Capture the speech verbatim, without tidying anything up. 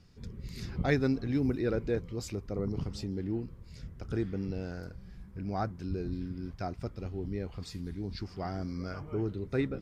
أيضا اليوم الإيرادات وصلت أربعمائة وخمسين مليون تقريبا، المعدل تاع الفترة هو مائة وخمسين مليون. شوفوا عام بوادر وطيبة